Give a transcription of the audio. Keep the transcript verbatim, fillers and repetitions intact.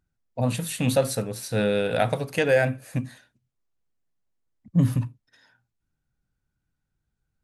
وانا ما شفتش المسلسل بس آه، اعتقد كده يعني.